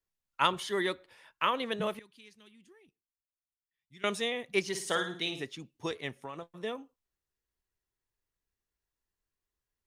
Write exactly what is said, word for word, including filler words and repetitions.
I'm sure your I don't even know if your kids know you drink. You know what I'm saying? It's just certain things that you put in front of them